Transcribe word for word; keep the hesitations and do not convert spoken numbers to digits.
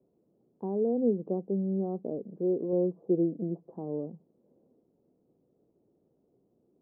Arlen is dropping me off at Great World City East Tower.